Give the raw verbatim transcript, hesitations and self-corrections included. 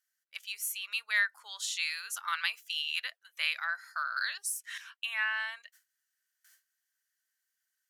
If you see me wear cool shoes on my feed, they are hers. And